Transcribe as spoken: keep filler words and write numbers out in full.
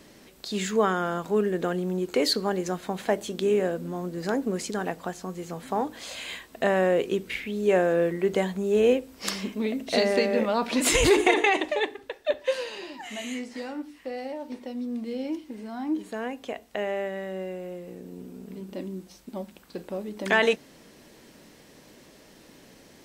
qui joue un rôle dans l'immunité. Souvent les enfants fatigués euh, manquent de zinc, mais aussi dans la croissance des enfants. Euh, et puis euh, le dernier... Oui, j'essaye euh... de me rappeler. Magnésium, fer, vitamine D, zinc. Zinc. Euh... Vitamine... Non, peut-être pas. Vitamine... Ah, les...